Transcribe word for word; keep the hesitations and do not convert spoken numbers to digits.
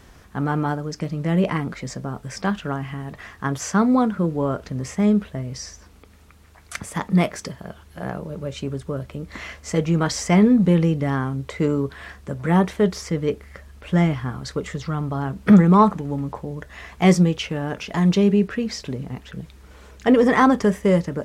And my mother was getting very anxious about the stutter I had, and someone who worked in the same place sat next to her uh, where, where she was working, said, "You must send Billy down to the Bradford Civic Playhouse," which was run by a remarkable woman called Esme Church and J B Priestley, actually. And it was an amateur theatre, but